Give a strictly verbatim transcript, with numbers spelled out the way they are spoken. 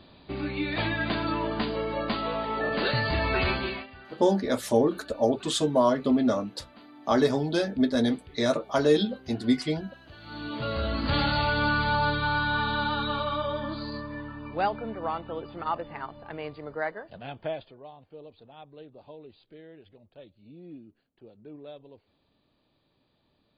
Die Paarung erfolgt autosomal dominant. Alle Hunde mit einem R-Allel entwickeln Welcome to Ron Phillips from Abba's House. I'm Angie McGregor. And I'm Pastor Ron Phillips, and I believe the Holy Spirit is going to take you to a new level of